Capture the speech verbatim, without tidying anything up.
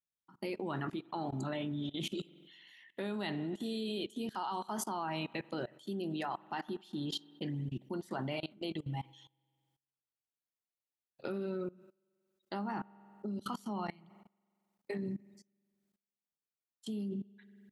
ไส้อั่วน้ำพริกอ่องอะไรอย่างงี้เออเหมือนที่ที่เขาเอาข้าวซอยไปเปิดที่นิวยอร์กปาที่พีชเป็นหุ้นส่วนได้ได้ดูไหมเออแล้วแบบเออข้าวซอยเออจริง